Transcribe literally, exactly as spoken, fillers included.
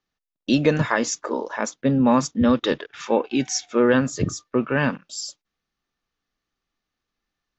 Eagan High School has been most noted for its forensics programs.